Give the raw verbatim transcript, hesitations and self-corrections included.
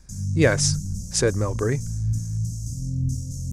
"Yes," said Melbury.